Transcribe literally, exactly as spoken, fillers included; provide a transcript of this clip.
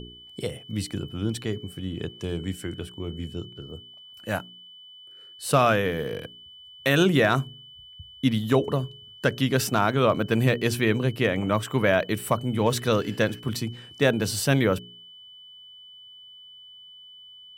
Ja, vi skider på videnskaben, fordi at, øh, vi føler sgu, at vi ved bedre. Ja. Så øh, alle jer idioter, der gik og snakkede om, at den her S V M-regering nok skulle være et fucking jordskred i dansk politik, det er den da så sandelig også.